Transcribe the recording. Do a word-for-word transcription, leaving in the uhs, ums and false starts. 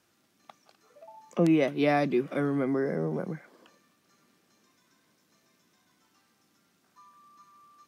Oh yeah, yeah I do. I remember, I remember.